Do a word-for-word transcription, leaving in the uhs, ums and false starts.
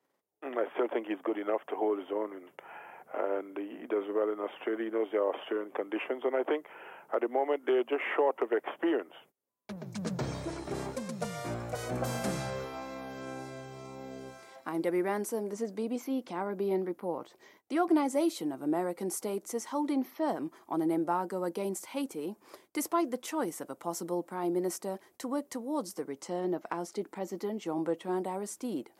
I still think he's good enough to hold his own, and, and he does well in Australia. He knows the Australian conditions, and I think at the moment they're just short of experience. I'm Debbie Ransom. This is B B C Caribbean Report. The Organization of American States is holding firm on an embargo against Haiti, despite the choice of a possible prime minister to work towards the return of ousted President Jean-Bertrand Aristide.